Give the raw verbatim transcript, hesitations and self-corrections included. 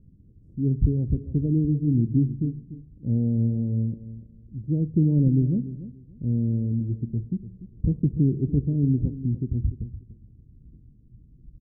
si on peut en fait revaloriser nos déchets en... directement à la maison, euh, niveau plastique, je pense que c'est au contraire une opportunité pour tout ça.